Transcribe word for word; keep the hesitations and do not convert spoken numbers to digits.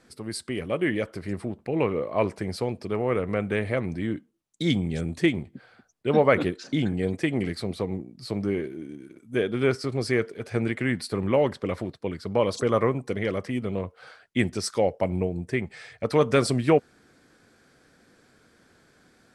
Så vi spelade ju jättefin fotboll och allting sånt och det var det, men det hände ju ingenting. Det var verkligen ingenting liksom som, som det, det, det är som att se ett, ett Henrik Rydström-lag spela fotboll. Liksom. Bara spela runt den hela tiden och inte skapa någonting. Jag tror att den som jobbar